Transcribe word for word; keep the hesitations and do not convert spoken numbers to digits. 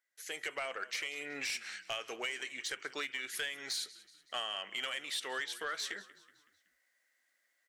think about or change uh, the way that you typically do things? Um, you know, any stories for us here?